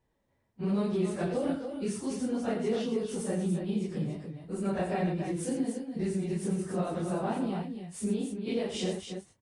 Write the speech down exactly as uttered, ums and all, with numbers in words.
многие из которых искусственно поддерживаются самими медиками, знатоками медицины, без медицинского образования, СМИ или общественности.